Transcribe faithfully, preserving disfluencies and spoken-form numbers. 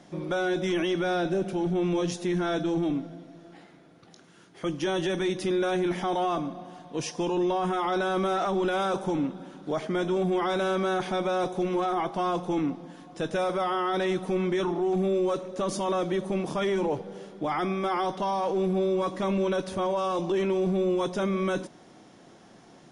بعد عبادتهم واجتهادهم. حجاج بيت الله الحرام، اشكروا الله على ما أولاكم واحمدوه على ما حباكم وأعطاكم، تتابع عليكم بره واتصل بكم خيره، وعم عطاؤه وكملت فواضله وتمت